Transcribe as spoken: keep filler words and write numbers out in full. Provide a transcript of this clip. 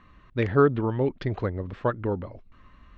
They heard the remote tinkling of the front doorbell.